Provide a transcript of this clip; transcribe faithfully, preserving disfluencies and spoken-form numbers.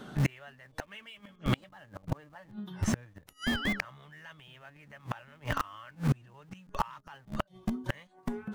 දේවල් දැන් තමයි මේ මේ බලන්න කොහෙද බලන්න සර්ද තමුන්ලා මේ වගේ දැන් බලන මේ ආණ්ඩු විරෝධී ආකල්ප ඈ